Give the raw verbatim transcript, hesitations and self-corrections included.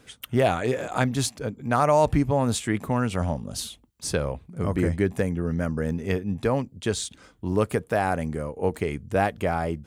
Yeah, I'm just uh, not all people on the street corners are homeless. So it would okay. be a good thing to remember. And, and don't just look at that and go, okay, that guy